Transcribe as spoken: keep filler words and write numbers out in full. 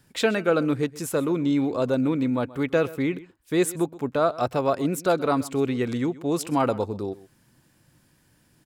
ವೀಕ್ಷಣೆಗಳನ್ನು ಹೆಚ್ಚಿಸಲು ನೀವು ಅದನ್ನು ನಿಮ್ಮ ಟ್ವಿಟರ್ ಫೀಡ್, ಫೇಸ್ಬುಕ್ ಪುಟ ಅಥವಾ ಇನ್ಸ್ಟಾಗ್ರಾಮ್ ಸ್ಟೋರಿಯಲ್ಲಿಯೂ ಪೋಸ್ಟ್ ಮಾಡಬಹುದು.